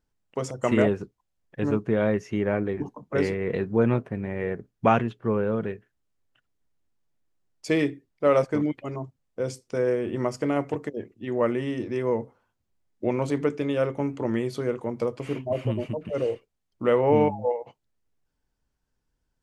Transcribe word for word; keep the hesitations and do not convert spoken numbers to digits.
pues a Sí, cambiar. es, Me eso te iba a decir, Alex. bajo precio. Eh, es bueno tener varios proveedores. Sí, la verdad es que es muy Porque, bueno. Este, y más que nada porque igual y digo, uno siempre tiene ya el compromiso y el contrato firmado con uno, pero luego, mm,